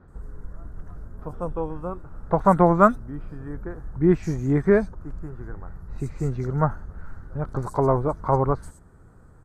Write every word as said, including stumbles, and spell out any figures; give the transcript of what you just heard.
to'qson to'qqizdan to'qson to'qqizdan besh yuz ikki besh yuz ikki sakson yigirma sakson yigirma qiziqqanlar bo'lsa xabarlashib